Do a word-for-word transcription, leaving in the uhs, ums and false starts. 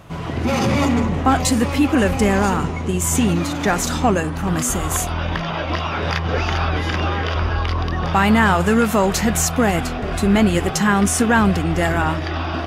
But to the people of Deraa, these seemed just hollow promises. By now, the revolt had spread to many of the towns surrounding Deraa.